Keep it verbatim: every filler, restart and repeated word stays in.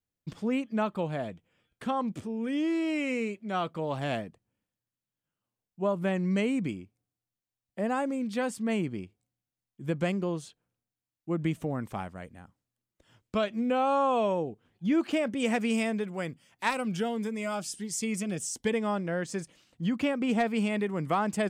Complete knucklehead. Complete knucklehead. Well, then maybe, and I mean just maybe, the Bengals would be four and five right now. But no, you can't be heavy-handed when Adam Jones in the offseason is spitting on nurses. You can't be heavy-handed when Vontaze